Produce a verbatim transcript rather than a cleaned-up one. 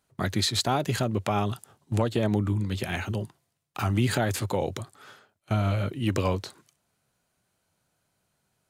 Maar het is de staat die gaat bepalen wat jij moet doen met je eigendom. Aan wie ga je het verkopen? Uh, je brood.